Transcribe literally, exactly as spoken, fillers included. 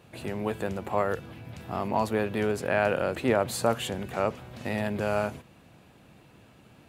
Within the part, um, all we had to do is add a P O B suction cup and uh,